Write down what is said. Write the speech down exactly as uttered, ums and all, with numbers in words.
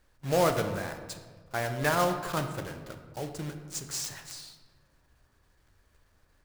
More than that, I am now confident of ultimate success.